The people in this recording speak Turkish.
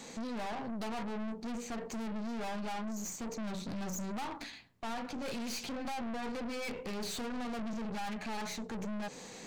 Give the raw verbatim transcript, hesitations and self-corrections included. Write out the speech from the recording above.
daha bir mutlu hissettirebiliyor, yalnız hissetmiyorsun en azından. Belki de ilişkinde böyle bir e, sorun olabilir, yani karşılıklı dinle